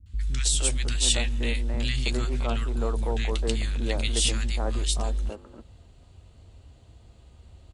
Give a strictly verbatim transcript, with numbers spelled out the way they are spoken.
वसुस्मिता शेर ने लेही कांटी लड़कों को डेट किया, लेकिन शादी आज तक